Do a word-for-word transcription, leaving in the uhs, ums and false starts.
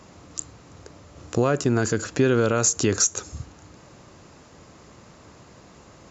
платина как в первый раз текст